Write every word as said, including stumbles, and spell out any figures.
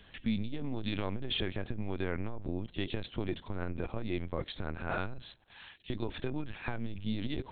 بینی مدیرعامل شرکت مدرنا بود که یکی از تولید کننده های این واکسن هست که گفته بود همه‌گیری